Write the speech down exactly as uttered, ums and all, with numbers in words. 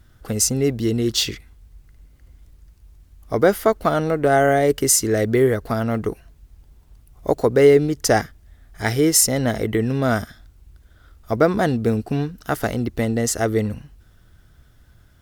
kwansin ebie n'ekyir. Obefa kwan no do ara ekesi Liberia kwan no do. Okobeye mita ahese na edonum a. Obeman benkum afa Independence Avenue.